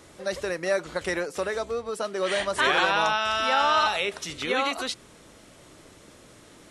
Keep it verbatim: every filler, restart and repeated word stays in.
そんな人に迷惑かける、それがブーブーさんでございますけれども、いやーエッチ充実し